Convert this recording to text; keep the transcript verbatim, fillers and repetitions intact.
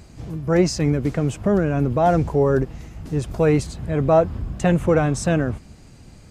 bracing that becomes permanent on the bottom chord is placed at about ten foot on center.